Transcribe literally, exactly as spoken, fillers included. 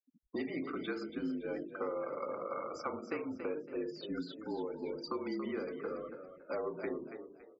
maybe it could just be like uh, something that is useful. Yeah. So maybe like uh, aeroplane.